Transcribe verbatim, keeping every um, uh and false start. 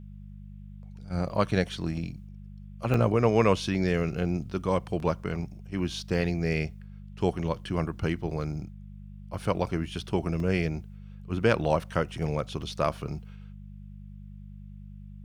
uh, I can actually, I don't know, when I, when I was sitting there and, and the guy, Paul Blackburn, he was standing there talking to like two hundred people, and I felt like he was just talking to me, and it was about life coaching and all that sort of stuff. And